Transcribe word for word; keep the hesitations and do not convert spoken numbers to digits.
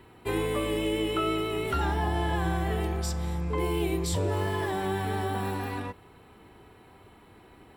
Í hans míns var.